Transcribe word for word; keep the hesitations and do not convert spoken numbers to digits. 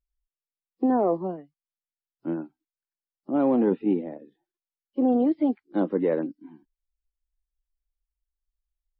No, why? Uh, well, I wonder if he has. You mean you think... No, forget it.